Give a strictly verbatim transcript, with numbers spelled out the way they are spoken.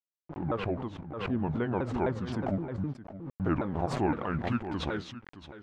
Da schaut es jemand länger als dreißig Sekunden hält, dann hast du halt einen Klick, das heißt,